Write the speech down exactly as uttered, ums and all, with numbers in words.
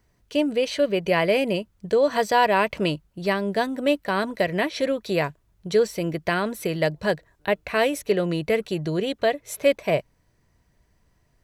किम विश्वविद्यालय ने दो हजार आठ में यांगंग में काम करना शुरू किया, जो सिंगताम से लगभग अट्ठाईस किलोमीटर की दूरी पर स्थित है।